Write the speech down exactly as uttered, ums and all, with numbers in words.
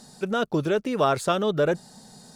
ના કુદરતી વારસાનો દરજ્જો